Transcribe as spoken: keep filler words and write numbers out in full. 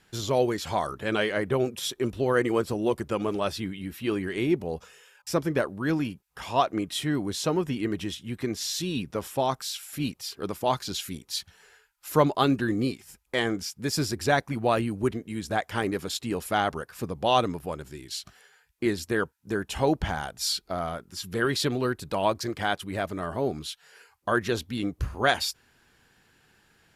is always hard, and I, I don't implore anyone to look at them unless you, you feel you're able. Something that really caught me too was some of the images, you can see the fox feet, or the fox's feet, from underneath. And this is exactly why you wouldn't use that kind of a steel fabric for the bottom of one of these, is their, their toe pads. Uh, it's very similar to dogs and cats we have in our homes, are just being pressed